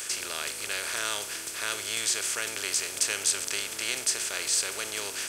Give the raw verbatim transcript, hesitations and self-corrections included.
if you like, you know, how how user-friendly is it in terms of the, the interface. So when you're